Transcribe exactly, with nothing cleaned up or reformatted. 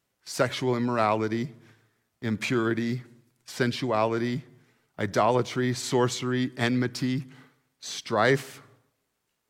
sexual immorality, impurity, sensuality, idolatry, sorcery, enmity, strife,